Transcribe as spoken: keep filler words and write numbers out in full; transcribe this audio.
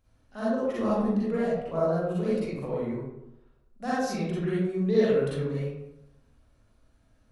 I looked you up in Debrett while I was waiting for you. That seemed to bring you nearer to me.